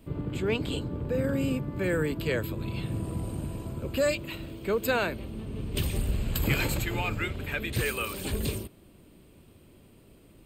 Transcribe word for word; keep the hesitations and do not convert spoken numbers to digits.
Drinking very, very carefully. Okay, go time. Helix two en route with heavy payload.